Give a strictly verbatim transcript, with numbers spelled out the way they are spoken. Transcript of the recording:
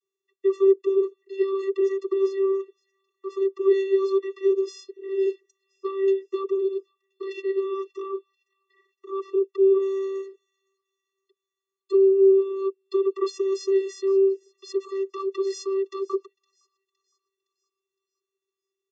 Eu falei, pô, ela representa o Brasil. Eu falei, pô, e as Olimpíadas? E vai, nada, vai chegar, tá? Ela falou, pô, é... Tô, tô no processo aí, se eu, se eu ficar em tal posição e tal,